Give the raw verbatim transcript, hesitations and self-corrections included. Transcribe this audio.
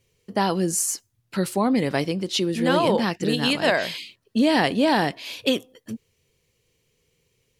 that was performative. I think that she was really no, impacted in that either. way. Yeah, yeah. It